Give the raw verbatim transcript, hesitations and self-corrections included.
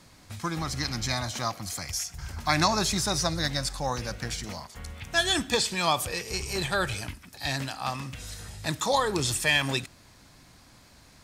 Pretty much getting in Janis Joplin's face. I know that she said something against Corey that pissed you off. That didn't piss me off. It, it hurt him. And, um, and Corey was a family